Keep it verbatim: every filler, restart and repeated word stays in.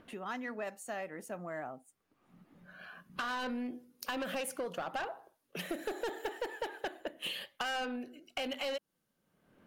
you on your website or somewhere else? Um, I'm a high school dropout. um, and, and